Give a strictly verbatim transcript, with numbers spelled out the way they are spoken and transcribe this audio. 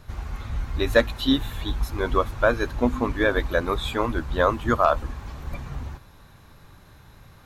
Les actifs fixes ne doivent pas être confondus avec la notion de bien durable.